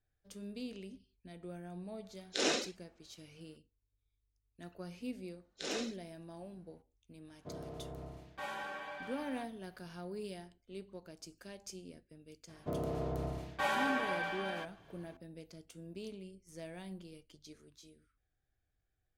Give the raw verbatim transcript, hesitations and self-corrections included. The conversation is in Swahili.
watu mbili na duara moja katika picha hii. Na kwa hivyo jumla ya maumbo ni matatu. Duara la kahawia lipo katikati ya pembe tatu. Kando ya duara kuna pembe tatu mbili za rangi ya kijivujivu.